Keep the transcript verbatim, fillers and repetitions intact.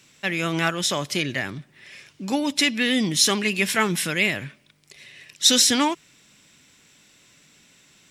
lärjungar och sa till dem: gå till byn som ligger framför er. Så snart